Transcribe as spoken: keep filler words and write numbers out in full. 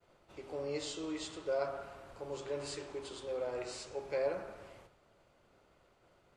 e com isso estudar como os grandes circuitos neurais operam